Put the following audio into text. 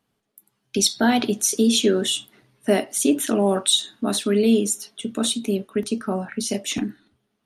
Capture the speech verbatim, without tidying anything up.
Despite its issues, "The Sith Lords" was released to positive critical reception.